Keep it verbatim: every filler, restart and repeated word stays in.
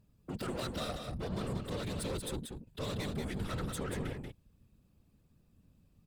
తరువాత బొమ్మను తొలగించవచ్చు. తొలగింపు విధానం చూడండి.